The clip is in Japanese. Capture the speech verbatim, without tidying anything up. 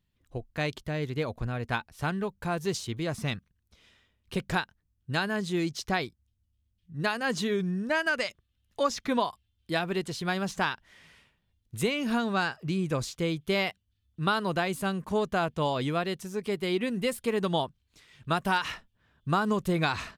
北海北エルで行われたサンロッカーズ渋谷戦、結果ななじゅういちたいななじゅうななで惜しくも敗れてしまいました。前半はリードしていて魔のだいさんクォーターと言われ続けているんですけれども、また魔の手が